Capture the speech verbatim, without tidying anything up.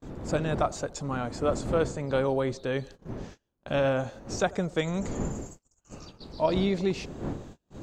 So now that's set to my eye. So that's the first thing I always do. Uh, second thing, I usually sh